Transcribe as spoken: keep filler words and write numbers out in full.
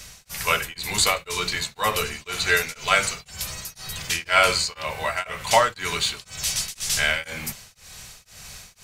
but he's Musa Ability's brother. He lives here in Atlanta. He has uh, or had a car dealership, and